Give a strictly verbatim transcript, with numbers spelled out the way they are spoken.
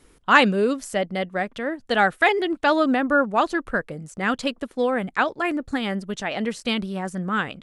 I move, said Ned Rector, that our friend and fellow member Walter Perkins now take the floor and outline the plans which I understand he has in mind.